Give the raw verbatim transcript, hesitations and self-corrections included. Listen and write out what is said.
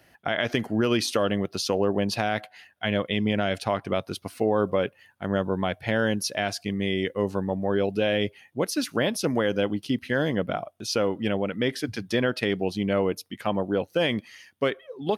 I, I think really starting with the SolarWinds hack. I know Amy and I have talked about this before, but I remember my parents asking me over Memorial Day, what's this ransomware that we keep hearing about? So, you know, when it makes it to dinner tables, you know, it's become a real thing. But look